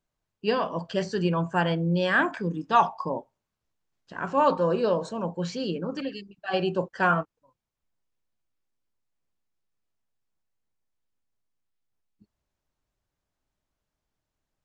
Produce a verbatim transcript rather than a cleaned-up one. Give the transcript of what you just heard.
Io ho chiesto di non fare neanche un ritocco. Cioè, la foto, io sono così, inutile che mi fai ritoccando.